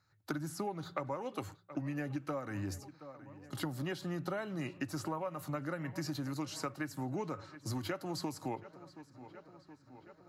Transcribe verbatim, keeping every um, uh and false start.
традиционных оборотов «у меня гитары есть». Причем внешне нейтральные, эти слова на фонограмме тысяча девятьсот шестьдесят третьего года звучат у Высоцкого.